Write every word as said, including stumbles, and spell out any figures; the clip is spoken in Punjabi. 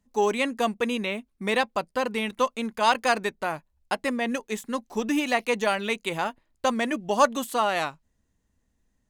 ਕੋਰੀਅਰ ਕੰਪਨੀ ਨੇ ਮੇਰਾ ਪੱਤਰ ਦੇਣ ਤੋਂ ਇਨਕਾਰ ਕਰ ਦਿੱਤਾ ਅਤੇ ਮੈਨੂੰ ਇਸ ਨੂੰ ਖੁਦ ਹੀ ਲੈ ਕੇ ਜਾਣ ਲਈ ਕਿਹਾ ਤਾਂ ਮੈਨੂੰ ਬਹੁਤ ਗੁੱਸਾ ਆਇਆ।